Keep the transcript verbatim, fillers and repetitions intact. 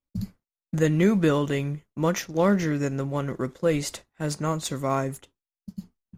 The new building, much larger than the one it replaced, has not survived.